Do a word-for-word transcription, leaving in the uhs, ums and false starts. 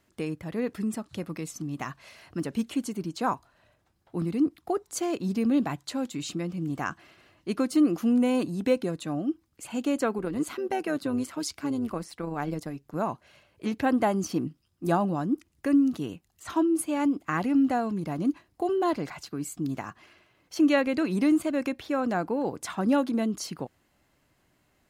데이터를 분석해 보겠습니다. 먼저 빅퀴즈 드리죠. 오늘은 꽃의 이름을 맞춰주시면 됩니다. 이 꽃은 국내 이백여 종, 세계적으로는 삼백여 종이 서식하는 것으로 알려져 있고요. 일편단심, 영원, 끈기, 섬세한 아름다움이라는 꽃말을 가지고 있습니다. 신기하게도 이른 새벽에 피어나고 저녁이면 지고